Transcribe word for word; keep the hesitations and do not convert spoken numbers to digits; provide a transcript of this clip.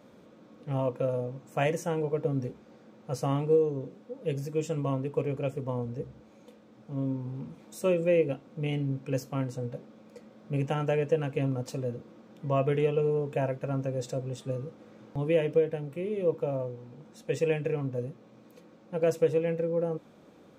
ఒక fire song ఒకటి ఉంది, ఆ సాంగ్ ఎగ్జిక్యూషన్ బాగుంది, కొరియోగ్రఫీ బాగుంది. సో ఇవే ఇక మెయిన్ ప్లస్ పాయింట్స్ ఉంటాయి. మిగతా అంతకైతే నాకేం నచ్చలేదు. బాబీ డియోల్ క్యారెక్టర్ అంతగా ఎస్టాబ్లిష్ లేదు. మూవీ అయిపోయే టైంకి ఒక స్పెషల్ ఎంట్రీ ఉంటుంది, నాకు ఆ స్పెషల్ ఎంట్రీ కూడా